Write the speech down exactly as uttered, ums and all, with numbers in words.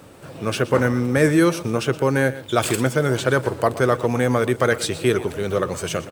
No se ponen medios, no se pone la firmeza necesaria por parte de la Comunidad de Madrid para exigir el cumplimiento de la concesión.